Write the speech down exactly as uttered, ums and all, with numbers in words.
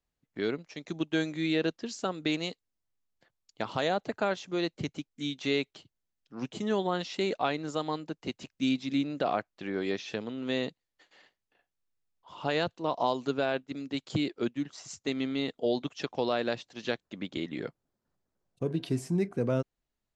yapıyorum. Çünkü bu döngüyü yaratırsam beni ya hayata karşı böyle tetikleyecek, rutini olan şey aynı zamanda tetikleyiciliğini de arttırıyor yaşamın ve hayatla aldı verdiğimdeki ödül sistemimi oldukça kolaylaştıracak gibi geliyor. Tabii kesinlikle ben